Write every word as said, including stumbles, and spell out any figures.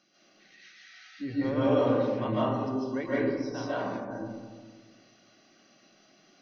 You heard muffled, grating sound.